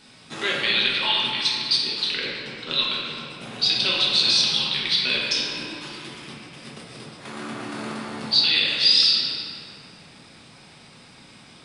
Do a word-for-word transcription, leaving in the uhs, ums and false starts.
Great me as economies in this industry. I love it. It's intelligent systems, what do you expect? So yes.